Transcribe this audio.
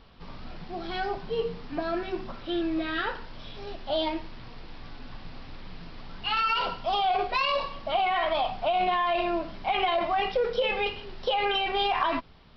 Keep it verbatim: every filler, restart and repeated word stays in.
will help Mommy clean up and and and and, and I and I went to Timmy Timmy. I